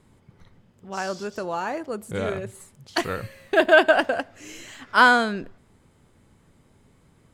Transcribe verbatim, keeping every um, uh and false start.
Wild with a Y? Let's do yeah, this. Sure. um,